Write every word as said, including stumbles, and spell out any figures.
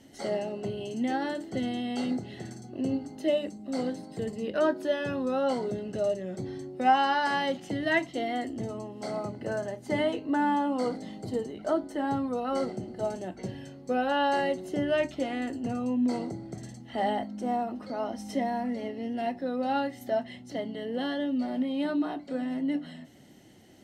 Tell me nothing. Take horse to the old town road. I'm gonna ride till I can't no more. I'm gonna take my horse to the old town road. I'm gonna ride till I can't no more. Hat down, cross town, living like a rock star. Spend a lot of money on my brand new